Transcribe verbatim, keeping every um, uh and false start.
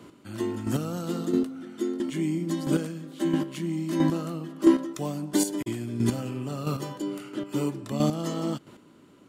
And the dreams that you dream of once in a lullaby.